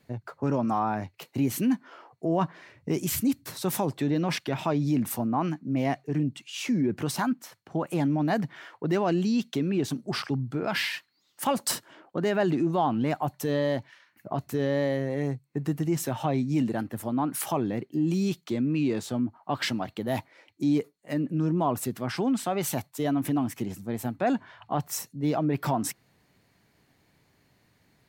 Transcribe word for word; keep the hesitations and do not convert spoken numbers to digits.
koronakrisen, og i snitt så falt jo de norske high yield-fondene med rundt tjue prosent på en måned, og det var like mye som Oslo Børs falt, og det er veldig uvanlig at, at disse high yield-rentefondene faller like mye som aksjemarkedet. I en normal situasjon så har vi sett gjennom finanskrisen for eksempel, at de amerikanske